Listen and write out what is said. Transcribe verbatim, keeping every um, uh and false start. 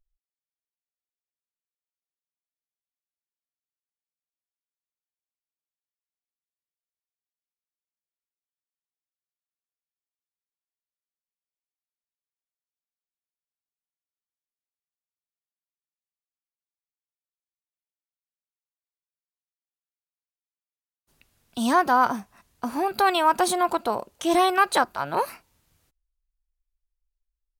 やだ。本当に私のこと嫌いになっちゃったの？